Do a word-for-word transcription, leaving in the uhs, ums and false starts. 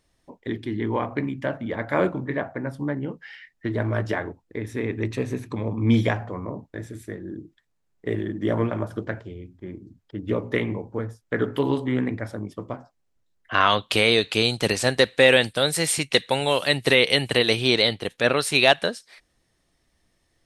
el que llegó apenitas y acaba de cumplir apenas un año, se llama Yago. Ese, de hecho, ese es como mi gato, ¿no? Ese es el, el digamos, la mascota que, que, que yo tengo, pues. Pero todos viven en casa de mis papás. Ah, ok, ok, interesante. Pero entonces si te pongo entre, entre elegir entre perros y gatos,